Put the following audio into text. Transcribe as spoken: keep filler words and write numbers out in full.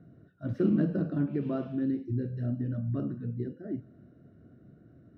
हर्षल मेहता कांड के बाद मैंने इधर ध्यान देना बंद कर दिया था।